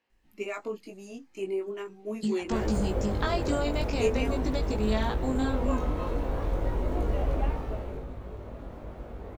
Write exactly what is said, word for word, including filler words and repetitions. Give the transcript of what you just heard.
de Apple T V tiene unas muy Y Apple buenas. T V tiene... Ay, yo hoy me quedé Tiene pendiente, un- me quería una...